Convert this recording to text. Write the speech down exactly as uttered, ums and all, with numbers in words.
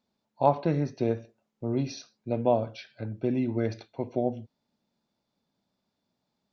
After his death, Maurice LaMarche and Billy West performed.